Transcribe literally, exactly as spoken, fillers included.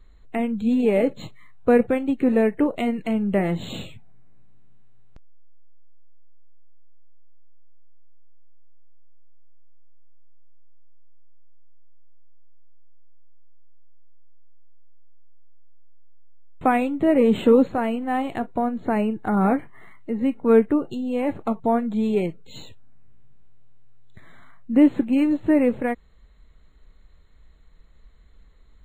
and G H perpendicular to N N dash. Find the ratio sin I upon sin R is equal to E F upon G H. This gives the refraction